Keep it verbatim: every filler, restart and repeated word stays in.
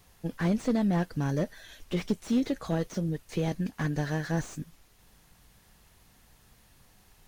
einzelner Merkmale durch gezielte Kreuzung mit Pferden anderer Rassen.